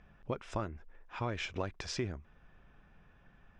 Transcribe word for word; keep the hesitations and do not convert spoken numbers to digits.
What fun! How I should like to see him!"